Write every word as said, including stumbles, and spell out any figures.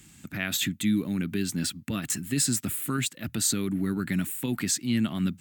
the past who do own a business, but this is the first episode where we're going to focus in on the